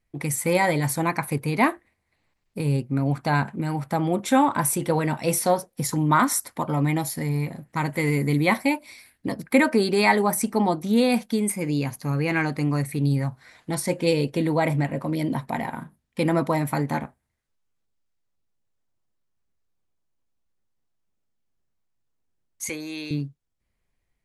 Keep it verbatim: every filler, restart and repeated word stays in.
que sea de la zona cafetera. Eh, me gusta, me gusta mucho, así que bueno, eso es un must, por lo menos eh, parte de- del viaje. No- creo que iré algo así como diez quince días, todavía no lo tengo definido. No sé qué, qué lugares me recomiendas para que no me pueden faltar. Sí.